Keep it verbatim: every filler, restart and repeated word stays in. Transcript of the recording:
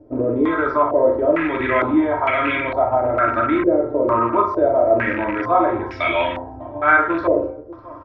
نورانی رضا خاکیان مدیرعالی حرم مطهر رضوی در تالار قدس حرم امام رضا علیه السلام برگزار شد.